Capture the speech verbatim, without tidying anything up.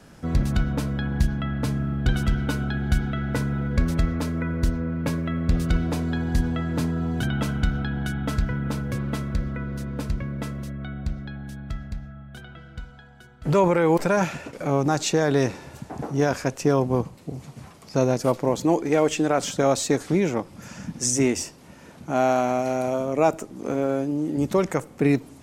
Доброе утро. Вначале я хотел бы задать вопрос. Ну, я очень рад, что я вас всех вижу здесь. Рад не только при